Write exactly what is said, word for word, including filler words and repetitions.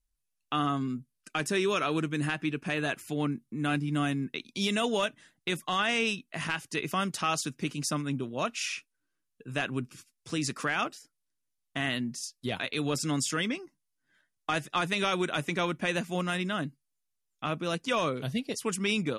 Um, I tell you what, I would have been happy to pay that four ninety-nine. You know what? If I have to, if I'm tasked with picking something to watch that would please a crowd, and yeah, it wasn't on streaming, I th- I think I would I think I would pay that four ninety-nine. I'd be like, yo, I think let's watch Mean Girls.